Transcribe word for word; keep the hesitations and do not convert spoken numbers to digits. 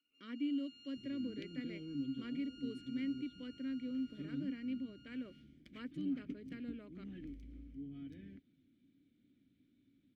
आदी लोक पत्रां बरयताले, मागीर पोस्टमॅन ती पत्रां घेवन घरा घरांनी भोंवतालो, वाचून दाखयतालो लोकांक.